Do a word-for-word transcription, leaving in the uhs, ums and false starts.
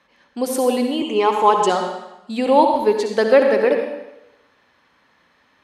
Mussolini ਦੀਆਂ ਫੌਜਾਂ Europe ਵਿੱਚ ਦਗੜ ਦਗੜ